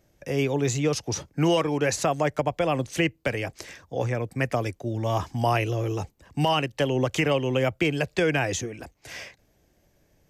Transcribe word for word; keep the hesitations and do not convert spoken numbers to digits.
ei olisi joskus nuoruudessaan vaikkapa pelannut flipperiä, ohjannut metallikuulaa mailoilla, maanittelulla, kiroilulla ja pienillä tönäisyillä.